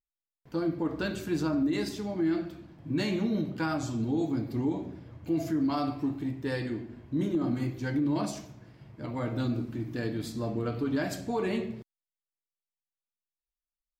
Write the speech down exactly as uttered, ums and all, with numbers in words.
Então é importante frisar neste momento, nenhum caso novo entrou, confirmado por critério minimamente diagnóstico, aguardando critérios laboratoriais, porém